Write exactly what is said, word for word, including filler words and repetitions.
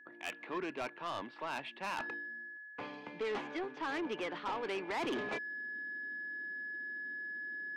at coda dot com slash tap. There's still time to get holiday ready.